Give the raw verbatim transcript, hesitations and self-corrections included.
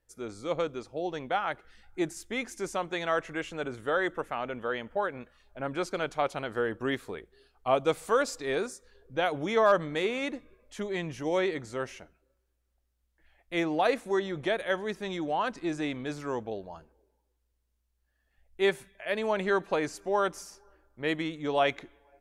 this zuhud, this holding back, it speaks to something in our tradition that is very profound and very important, and I'm just going to touch on it very briefly. Uh, the first is that we are made to enjoy exertion. A life where you get everything you want is a miserable one. If anyone here plays sports, maybe you like